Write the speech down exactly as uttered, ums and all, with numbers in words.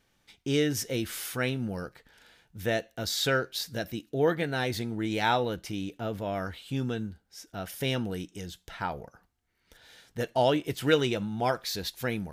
is a framework that asserts that the organizing reality of our human uh, family is power. That all it's really a Marxist framework.